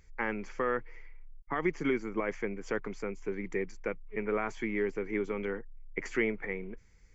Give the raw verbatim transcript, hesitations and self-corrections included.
And for Harvey to lose his life in the circumstance that he did, that in the last few years that he was under extreme pain,